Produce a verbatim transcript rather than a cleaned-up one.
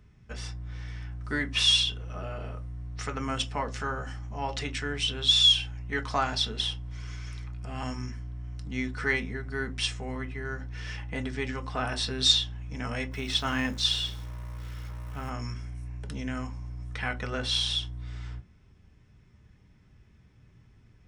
with groups uh, for the most part for all teachers is your classes. Um, you create your groups for your individual classes, you know, A P Science, um, you know, Calculus,